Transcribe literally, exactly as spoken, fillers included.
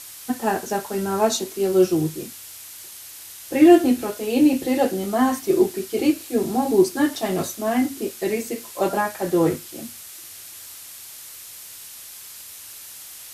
za kojima vaše tijelo žudi. Prirodni proteini i prirodne masti u kikirikiju mogu značajno smanjiti rizik od raka dojke.